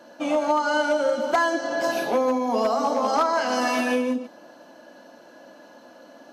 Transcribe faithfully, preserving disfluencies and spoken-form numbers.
والفتح